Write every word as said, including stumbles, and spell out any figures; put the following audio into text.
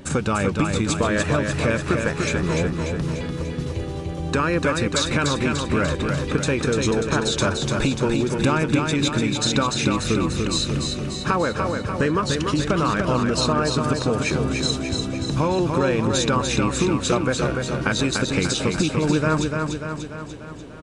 for diabetes by a healthcare professional. Diabetics cannot eat bread, potatoes or pasta. People with diabetes can eat starchy foods. However, they must keep an eye on the size of the portions. Whole grain starchy foods are better, as is the case for people without.